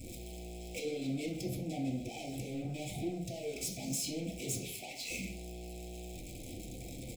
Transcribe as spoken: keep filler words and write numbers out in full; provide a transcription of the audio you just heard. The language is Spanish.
El elemento fundamental de una junta de expansión es el falle.